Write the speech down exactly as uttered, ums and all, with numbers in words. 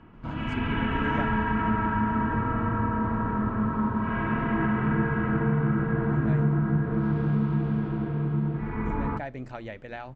สิบปีมันดีหรือยังเหมือนเหมือนกลายเป็นข่าวใหญ่ไปแล้ว